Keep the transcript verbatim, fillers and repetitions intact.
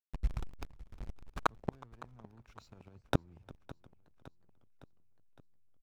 в какое время лучше сажать туи?